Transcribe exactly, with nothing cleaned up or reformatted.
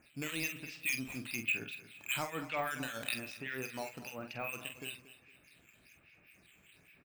millions of students and teachers, Howard Gardner and his theory of multiple intelligences,